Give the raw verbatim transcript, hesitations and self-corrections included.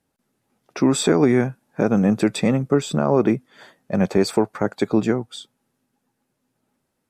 Turuseliya had an entertaining personality and a taste for practical jokes.